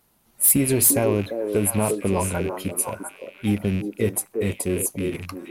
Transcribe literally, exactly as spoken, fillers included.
Caesar salad does not belong on a pizza, even it it is vegan.